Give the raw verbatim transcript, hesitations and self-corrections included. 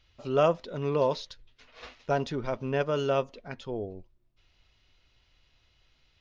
loved and lost than to have never loved at all.